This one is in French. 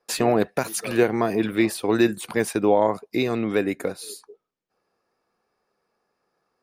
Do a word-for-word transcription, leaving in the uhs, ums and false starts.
La population est particulièrement élevée sur l'île du Prince-Édouard et en Nouvelle-Écosse.